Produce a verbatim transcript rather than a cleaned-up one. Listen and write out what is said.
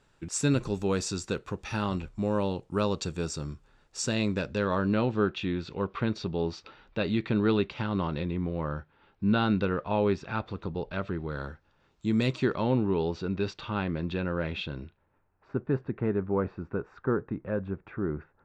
cynical voices that propound moral relativism, saying that there are no virtues or principles that you can really count on anymore, none that are always applicable everywhere. You make your own rules in this time and generation. Sophisticated voices that skirt the edge of truth,